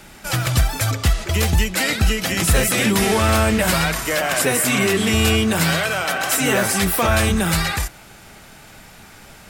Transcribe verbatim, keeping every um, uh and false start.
Sexy Luana, sexy Elena, see how she fine.